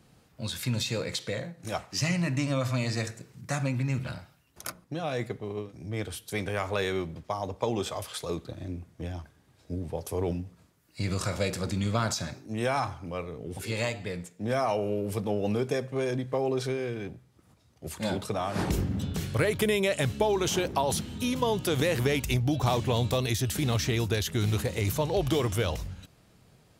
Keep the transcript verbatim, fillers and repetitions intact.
onze financieel expert. Ja. Zijn er dingen waarvan je zegt, daar ben ik benieuwd naar? Ja, ik heb uh, meer dan twintig jaar geleden bepaalde polissen afgesloten. En ja, hoe, wat, waarom. Je wil graag weten wat die nu waard zijn? Ja, maar... Of, of je rijk bent? Ja, of het nog wel nut heeft, die polissen. Of het ja. goed gedaan heb. Rekeningen en polissen. Als iemand de weg weet in boekhoudland, dan is het financieel deskundige Eve van Opdorp wel.